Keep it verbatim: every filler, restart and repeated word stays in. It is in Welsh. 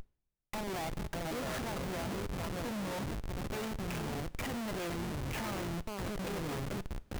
Olaf, uwchraddio, hwnnw, Cymru, Caen,